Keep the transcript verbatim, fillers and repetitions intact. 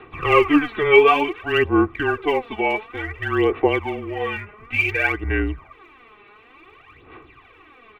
Uh, they're just going to allow it forever. Caritas of Austin here at five oh one Dean Avenue.